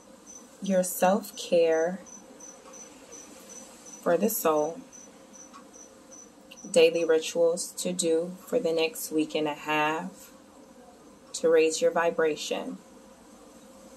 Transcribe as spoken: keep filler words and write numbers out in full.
your self-care for the soul, daily rituals to do for the next week and a half to raise your vibration.